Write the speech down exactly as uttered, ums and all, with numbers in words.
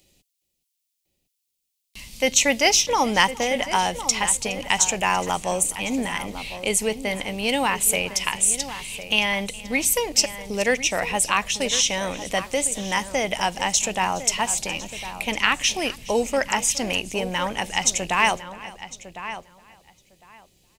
The traditional method of testing estradiol levels in men is with an immunoassay test, and recent literature has actually shown that this method of estradiol testing can actually overestimate the amount of estradiol